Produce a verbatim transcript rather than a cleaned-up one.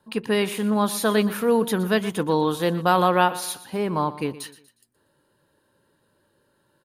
Occupation was selling fruit and vegetables in Ballarat's Haymarket.